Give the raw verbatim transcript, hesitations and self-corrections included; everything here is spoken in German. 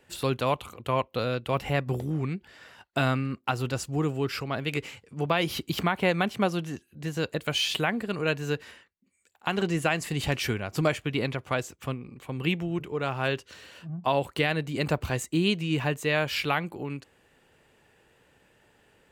soll dort, dort, äh, dorther beruhen. Ähm, also das wurde wohl schon mal entwickelt. Wobei ich, ich mag ja manchmal so die, diese etwas schlankeren oder diese andere Designs finde ich halt schöner. Zum Beispiel die Enterprise von, vom Reboot oder halt mhm. auch gerne die Enterprise E, die halt sehr schlank und